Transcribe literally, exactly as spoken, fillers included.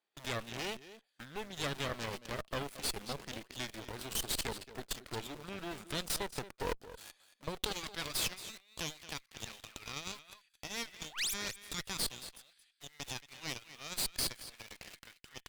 dernier, le milliardaire américain a officiellement pris les clés du réseau social Petit Oiseau Bleu le vingt-sept octobre. Montant de l'opération, quarante-quatre milliards de dollars, et une entrée fracassante. Immédiatement, Elon Musk s'est fait de quelques tweets